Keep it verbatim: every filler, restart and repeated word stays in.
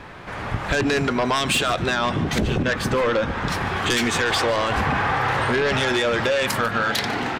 Heading into my mom's shop now, which is next door to Jamie's hair salon. We were in here the other day for her